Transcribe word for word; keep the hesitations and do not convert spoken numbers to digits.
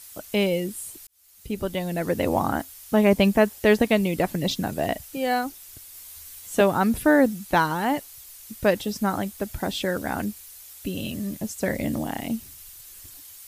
is people doing whatever they want. Like, I think that there's like a new definition of it. Yeah. So I'm for that, but just not like the pressure around being a certain way.